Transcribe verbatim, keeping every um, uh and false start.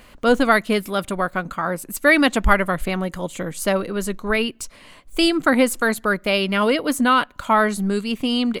Both of our kids love to work on cars. It's very much a part of our family culture. So it was a great theme for his first birthday. Now, it was not Cars movie themed.